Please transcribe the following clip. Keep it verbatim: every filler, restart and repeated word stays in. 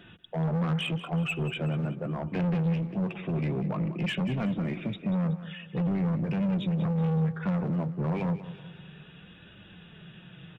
a másik hangsúlyos elem ebben a rendezvény portfólióban. És a Világzenei Fesztivál egy olyan rendezvény, amelynek három napja alatt